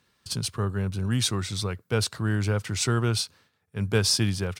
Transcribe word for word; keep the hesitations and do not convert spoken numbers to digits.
assistance programs and resources like Best Careers After Service and Best Cities After